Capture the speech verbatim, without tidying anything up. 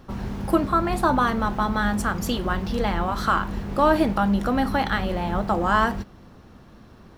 คุณพ่อไม่สบายมาประมาณ สามถึงสี่ วันที่แล้วอะค่ะก็เห็นตอนนี้ก็ไม่ค่อยไอแล้วแต่ว่า